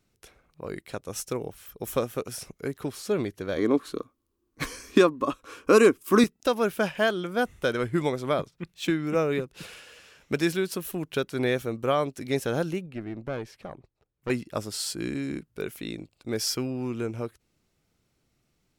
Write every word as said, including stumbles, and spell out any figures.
var ju katastrof. Och för, för, för kossor mitt i vägen också. Jag bara, hörru, flytta på det för helvete. Det var hur många som helst. Tjurar och helt. Men till slut så fortsätter vi ner för en brant. Här ligger vi i en bergskant. Alltså superfint. Med solen högt